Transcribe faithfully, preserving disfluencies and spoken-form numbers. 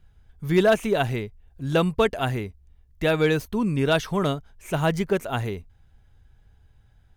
विलासी आहे, लंपट आहे, त्यावेळेस तू निराश होणं साहजिकच आहे.